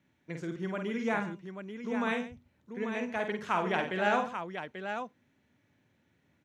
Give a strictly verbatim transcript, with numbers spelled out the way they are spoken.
หนังสือพิมพ์วันนี้หรือยังรู้ไหมเรื่องนั้นกลายเป็นข่าวใหญ่ไปแล้วข่าวใหญ่ไปแล้ว